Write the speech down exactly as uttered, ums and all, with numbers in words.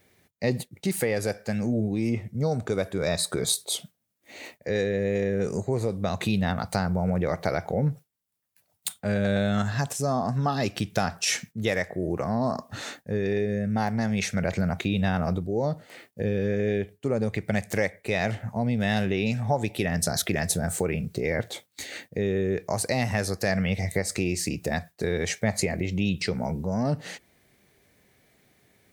egy kifejezetten új nyomkövető eszközt ö, hozott be a kínálatába a Magyar Telekom. Ö, hát ez a Mikey Touch gyerekóra ö, már nem ismeretlen a kínálatból. Ö, tulajdonképpen egy tracker, ami mellé havi kilencszázkilencven forintért ö, az ehhez a termékekhez készített ö, speciális díjcsomaggal